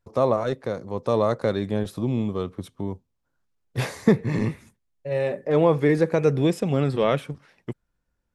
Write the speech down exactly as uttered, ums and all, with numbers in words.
Voltar lá e, cara, voltar lá, cara, e ganhar de todo mundo, velho. Porque, tipo, é, é uma vez a cada duas semanas, eu acho.